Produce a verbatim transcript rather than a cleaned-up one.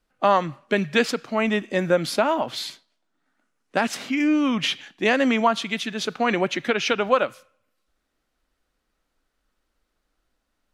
um, been disappointed in themselves. That's huge. The enemy wants to get you disappointed, what you could have, should have, would have.